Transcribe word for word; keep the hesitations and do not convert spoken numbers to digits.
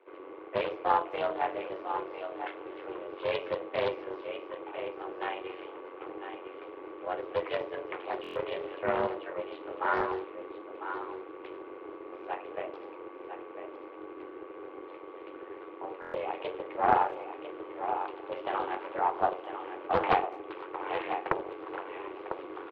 Baseball field has a baseball field has between adjacent bases, adjacent base on ninety feet, on ninety feet. What is the distance to catch the in throw to reach the mound, reach the mound? Second base, second base. Okay, I get to draw, I get to draw. Push down, I have to draw, push down. Okay, okay.